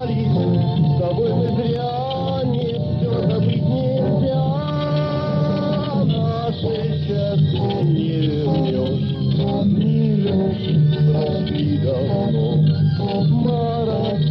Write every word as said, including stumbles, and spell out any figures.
С тобой зря не все забыть нельзя, наши сердце не вернешь, не вернешь, прошли давно.